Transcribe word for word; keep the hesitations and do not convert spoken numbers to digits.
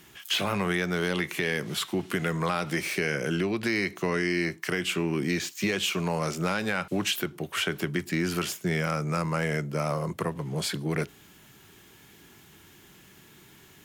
članovi jedne velike skupine mladih ljudi koji kreću i stječu nova znanja. Učite, pokušajte biti izvrsni, a nama je da vam probamo osigurati